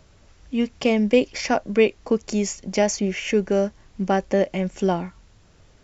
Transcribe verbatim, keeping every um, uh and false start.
you can bake Shortbread Cookies just with sugar butter and flour